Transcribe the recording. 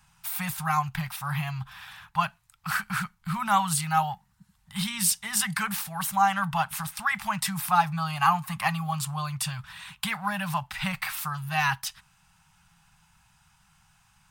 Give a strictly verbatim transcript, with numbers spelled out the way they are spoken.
fifth round pick for him. But who knows, you know, he's is a good fourth liner, but for three point two five million dollars, I don't think anyone's willing to get rid of a pick for that.